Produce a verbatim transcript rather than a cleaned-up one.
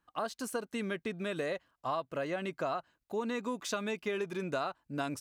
ಅಷ್ಟ್ ಸರ್ತಿ ಮೆಟ್ಟಿದ್ಮೇಲೆ ಆ ಪ್ರಯಾಣಿಕ ಕೊನೆಗೂ ಕ್ಷಮೆ ಕೇಳಿದ್ರಿಂದ ನಂಗ್